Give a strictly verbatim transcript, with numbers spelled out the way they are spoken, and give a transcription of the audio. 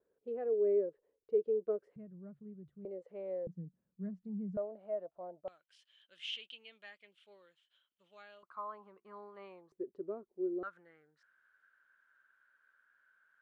He had a way of taking Buck's head roughly between his hands and resting his own head upon Buck's, of shaking him back and forth, the while calling him ill names that to Buck were love names.